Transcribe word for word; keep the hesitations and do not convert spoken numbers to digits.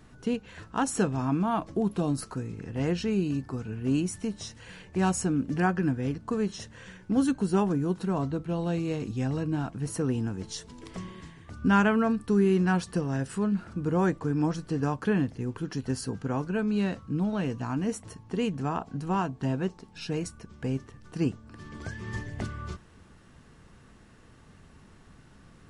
A sa vama u tonskoj režiji Igor Ristić, ja sam Dragana Veljković, muziku za ovo jutro odabrala je Jelena Veselinović. Naravno, tu je i naš telefon, broj koji možete da okrenete i uključite se u program je nula jedanaest tri dva dva devet šest pet tri.